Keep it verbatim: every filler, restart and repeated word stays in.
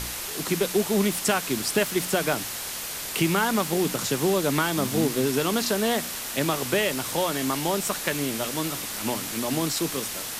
הוא, קיבל, הוא, הוא נפצע כאילו, סטף נפצע גם. כי מה הם עברו? תחשבו רגע מה הם עברו, וזה לא משנה, הם הרבה, נכון, הם המון שחקנים, המון, המון, הם המון סופרסטאר.